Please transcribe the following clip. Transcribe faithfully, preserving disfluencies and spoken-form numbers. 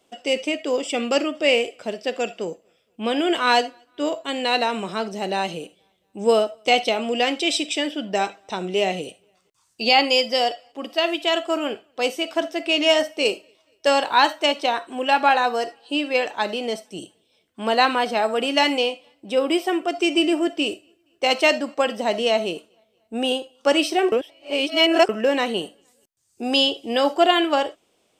तेथे तो शंभर रुपये खर्च करतो. म्हणून आज तो अन्नाला महाग झाला आहे व त्याच्या मुलांचे शिक्षण सुद्धा थांबले आहे. याने जर पुढचा विचार करून पैसे खर्च केले असते तर आज त्याच्या मुलाबाळावर ही वेळ आली नसती. मला माझ्या वडिलांनी जेवढी संपत्ती दिली होती त्याच्या दुप्पट झाली आहे. मी परिश्रम केलो नाही. मी नोकरांवर